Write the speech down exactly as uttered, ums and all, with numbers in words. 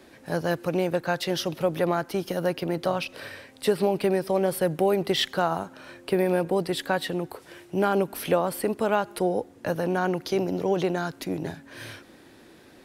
edhe për neve ka qenë shumë problematike edhe kemi dash, gjithmonë kemi thonë se bojmë diçka, kemi me bo diçka që nuk, na nuk flasim për ato edhe na nuk kemi në rolin e atyne.